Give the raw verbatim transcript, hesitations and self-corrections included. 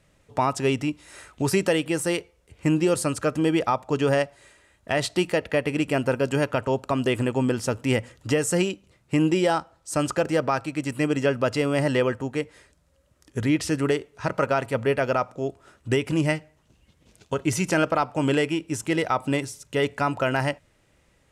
पाँच गई थी। उसी तरीके से हिंदी और संस्कृत में भी आपको जो है एसटी कैटेगरी के अंतर्गत जो है कट ऑफ कम देखने को मिल सकती है। जैसे ही हिंदी या संस्कृत या बाकी के जितने भी रिजल्ट बचे हुए हैं लेवल टू के रीट से जुड़े हर प्रकार की अपडेट अगर आपको देखनी है और इसी चैनल पर आपको मिलेगी, इसके लिए आपने क्या एक काम करना है,